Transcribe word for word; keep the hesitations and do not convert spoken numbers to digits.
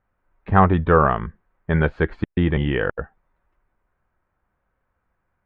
County Durham in the succeeding year.